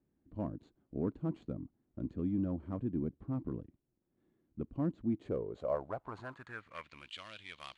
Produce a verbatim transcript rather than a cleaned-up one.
parts or touch them until you know how to do it properly. The parts we chose are representative of the majority of objects.